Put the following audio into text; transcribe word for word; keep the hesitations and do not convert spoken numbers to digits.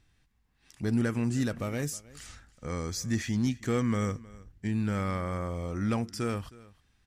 Ben, nous l'avons dit, la paresse euh, se définit comme euh, une euh, lenteur